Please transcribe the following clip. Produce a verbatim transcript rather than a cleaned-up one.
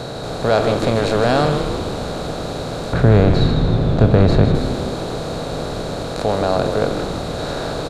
Wrapping fingers around creates the basic four mallet grip.